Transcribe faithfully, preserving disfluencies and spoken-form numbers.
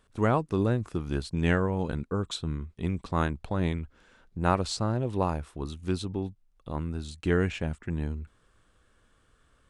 Throughout the length of this narrow and irksome inclined plane, not a sign of life was visible on this garish afternoon.